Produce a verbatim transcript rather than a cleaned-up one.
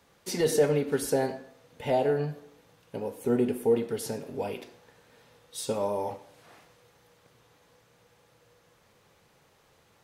sixty to seventy percent pattern and about thirty to forty percent white. So